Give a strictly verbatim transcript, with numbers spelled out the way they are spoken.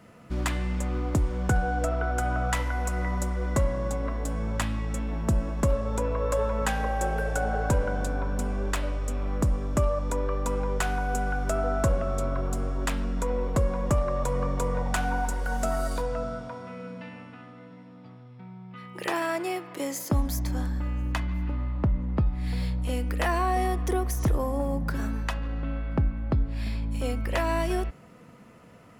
Грани безумства играют друг с другом, играют.